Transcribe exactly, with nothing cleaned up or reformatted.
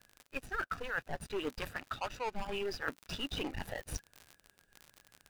It's not clear if that's due to different cultural values or teaching methods.